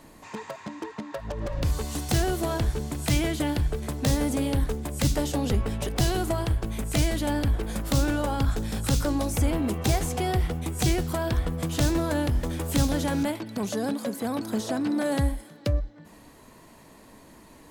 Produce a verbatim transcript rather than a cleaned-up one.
Non, je ne reviendrai jamais.